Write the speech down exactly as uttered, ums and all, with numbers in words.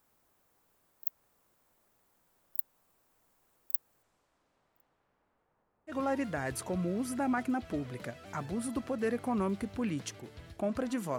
Irregularidades como o uso da máquina pública, abuso do poder econômico e político, compra de votos.